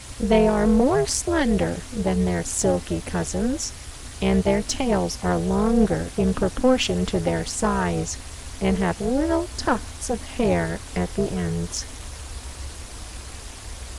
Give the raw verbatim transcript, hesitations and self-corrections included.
They are more slender than their silky cousins, and their tails are longer in proportion to their size and have little tufts of hair at the ends.